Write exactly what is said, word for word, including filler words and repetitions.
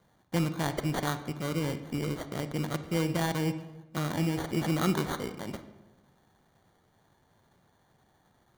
Democrats in South Dakota is like an uphill battle, uh, and is, is an understatement.